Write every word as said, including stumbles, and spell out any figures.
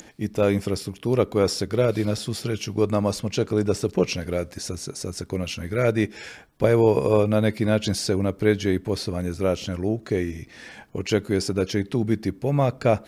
i ta infrastruktura koja se gradi, na svu sreću godinama smo čekali da se počne graditi, sad se, sad se konačno i gradi, pa evo na neki način se unapređuje i poslovanje zračne luke i očekuje se da će i tu biti pomaka.